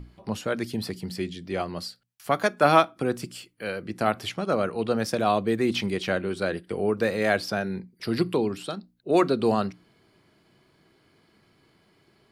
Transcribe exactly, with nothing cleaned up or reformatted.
Atmosferde kimse kimseyi ciddiye almaz. Fakat daha pratik e, bir tartışma da var. O da mesela A B D için geçerli özellikle. Orada eğer sen çocuk doğurursan orada doğan